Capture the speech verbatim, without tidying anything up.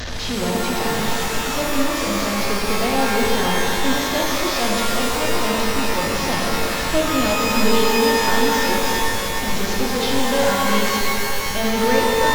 She went to town. The news intensive today on this hour to discuss the subject of pregnant before the Senate, taking out the condition of the United States, the disposition of their armies, and the great